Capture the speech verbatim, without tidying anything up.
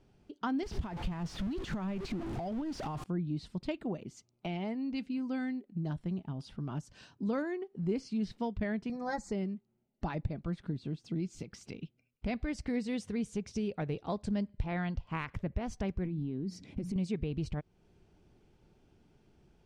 On this podcast, we try to always offer useful takeaways. And if you learn nothing else from us, learn this useful parenting lesson by Pampers Cruisers three sixty. Pampers Cruisers three sixty are the ultimate parent hack, the best diaper to use as soon as your baby starts.